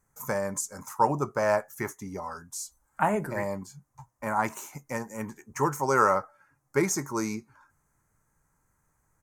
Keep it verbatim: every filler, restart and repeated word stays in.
fence and throw the bat fifty yards. I agree. And and I and, and George Valera basically